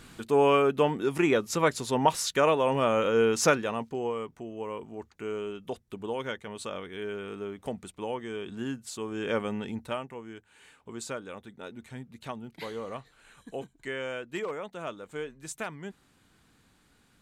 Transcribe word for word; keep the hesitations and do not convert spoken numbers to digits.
Och de vred sig faktiskt som maskar, alla de här eh, säljarna på, på vår, vårt eh, dotterbolag här kan man säga, eh, kompisbolag eh, Leeds, och vi, även internt har vi, har vi säljare och tyckte nej, du kan, det kan du inte bara göra. Och eh, det gör jag inte heller, för det stämmer ju inte.